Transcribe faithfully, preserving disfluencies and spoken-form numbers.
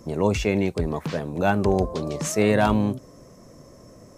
kwenye lotion, kwenye mafuta ya mgando, kwenye serum.